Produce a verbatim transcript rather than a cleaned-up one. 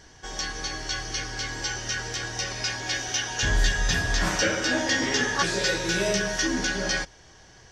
At the end.